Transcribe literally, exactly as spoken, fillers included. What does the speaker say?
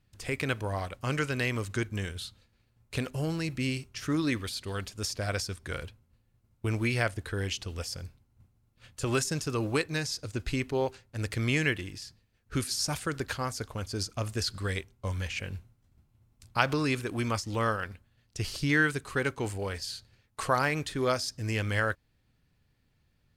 taken abroad under the name of good news can only be truly restored to the status of good when we have the courage to listen, to listen to the witness of the people and the communities who've suffered the consequences of this great omission. I believe that we must learn to hear the critical voice crying to us in the American